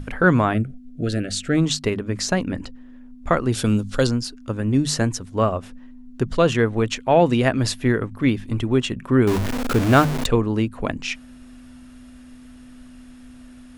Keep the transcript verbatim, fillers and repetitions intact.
but her mind was in a strange state of excitement, partly from the presence of a new sense of love, the pleasure of which all the atmosphere of grief into which it grew could not totally quench.